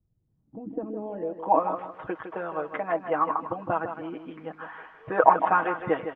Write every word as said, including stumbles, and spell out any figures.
Concernant le constructeur canadien Bombardier, il peut enfin respirer.